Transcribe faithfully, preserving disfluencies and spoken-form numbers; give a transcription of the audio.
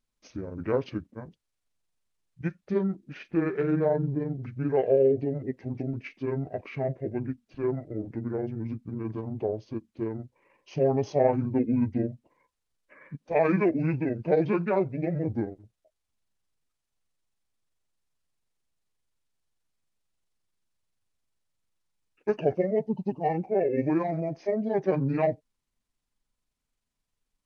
Yani gerçekten. Gittim işte eğlendim, bir bira aldım, oturdum içtim, akşam pub'a gittim, orada biraz müzik dinledim, dans ettim. Sonra sahilde uyudum. Sahilde uyudum, kalacak yer bulamadım. Ve kafama tıktı kanka, olayı anlatsam zaten niye